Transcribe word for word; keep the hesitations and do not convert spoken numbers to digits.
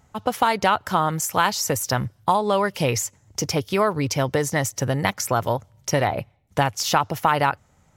Shopify.com slash system, all lowercase, to take your retail business to the next level today. That's Shopify dot com.